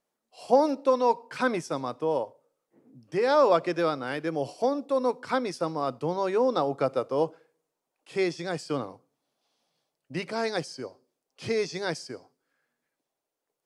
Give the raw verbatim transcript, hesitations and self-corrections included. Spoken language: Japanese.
本当の神様と出会うわけではない。でも本当の神様はどのようなお方と啓示が必要なの。理解が必要。啓示が必要。